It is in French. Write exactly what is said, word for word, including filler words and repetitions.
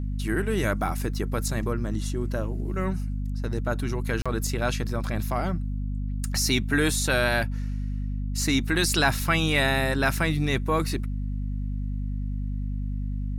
Dieu, là, il y a, ben, en fait, il n'y a pas de symbole malicieux au tarot, là. Ça dépend toujours quel genre de tirage que tu es en train de faire. C'est plus... Euh, c'est plus la fin, euh, la fin d'une époque. C'est